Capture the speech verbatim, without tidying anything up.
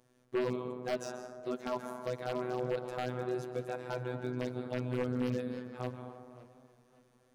Bro, that's, look how, like, I don't know what time it is, but that had to have been like under a minute. How